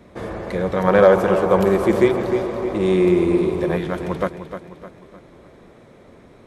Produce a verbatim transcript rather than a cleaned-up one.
que de otra manera a veces resulta muy difícil, y tenéis las puertas